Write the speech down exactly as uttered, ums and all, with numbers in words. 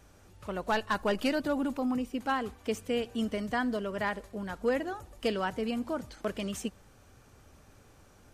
Con lo cual, a cualquier otro grupo municipal que esté intentando lograr un acuerdo, que lo ate bien corto, porque ni siquiera